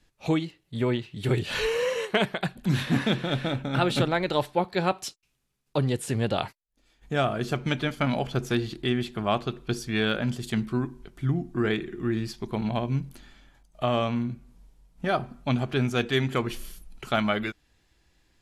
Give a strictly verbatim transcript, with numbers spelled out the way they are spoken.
hui, jui, jui. Habe ich schon lange drauf Bock gehabt und jetzt sind wir da. Ja, ich habe mit dem Film auch tatsächlich ewig gewartet, bis wir endlich den Blu-ray-Release bekommen haben. Ähm, ja, und habe den seitdem, glaube ich, dreimal gesehen.